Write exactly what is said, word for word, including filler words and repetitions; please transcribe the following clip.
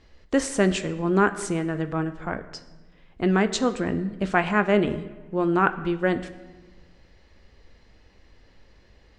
This century will not see another Bonaparte, and my children, if I have any, will not be rent